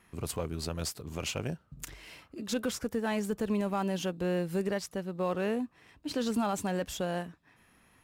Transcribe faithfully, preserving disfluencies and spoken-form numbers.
Wrocławiu zamiast w Warszawie? Grzegorz Schetyna jest zdeterminowany, żeby wygrać te wybory. Myślę, że znalazł najlepsze